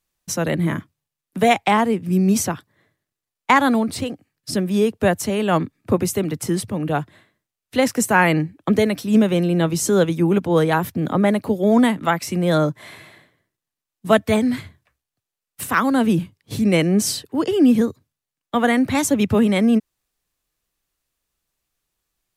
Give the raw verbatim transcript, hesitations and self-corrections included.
sådan her. Hvad er det, vi misser? Er der nogle ting, som vi ikke bør tale om på bestemte tidspunkter? Flæskestegen, om den er klimavenlig, når vi sidder ved julebordet i aften, og man er coronavaccineret. Hvordan favner vi hinandens uenighed? Og hvordan passer vi på hinanden i